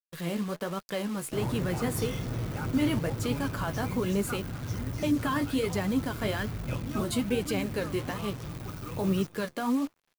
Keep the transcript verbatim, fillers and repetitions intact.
غیر متوقع مسئلے کی وجہ سے میرے بچے کا کھاتہ کھولنے سے انکار کیے جانے کا خیال مجھے بے چین کر دیتا ہے۔ امید کرتا ہوں